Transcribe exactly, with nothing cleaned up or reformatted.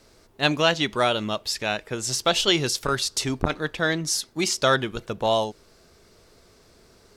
I'm glad you brought him up, Scott, because especially his first two punt returns, we started with the ball